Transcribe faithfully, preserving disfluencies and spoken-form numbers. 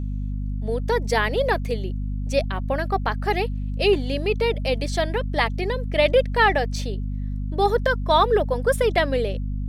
ମୁଁ ତ ଜାଣି ନଥିଲି ଯେ ଆପଣଙ୍କ ପାଖରେ ଏଇ ଲିମିଟେଡ୍ ଏଡିସନ୍‌ର ପ୍ଲାଟିନମ୍ କ୍ରେଡିଟ୍ କାର୍ଡ୍ ଅଛି । ବହୁତ କମ୍ ଲୋକଙ୍କୁ ସେଇଟା ମିଳେ ।